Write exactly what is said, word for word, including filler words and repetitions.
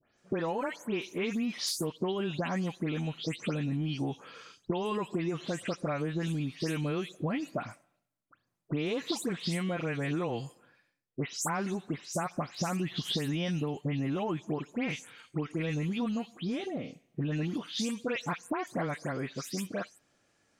Pero ahora que he visto todo el daño que le hemos hecho al enemigo, todo lo que Dios ha hecho a través del ministerio, me doy cuenta que eso que el Señor me reveló es algo que está pasando y sucediendo en el hoy. ¿Por qué? Porque el enemigo no quiere. El enemigo siempre ataca la cabeza, siempre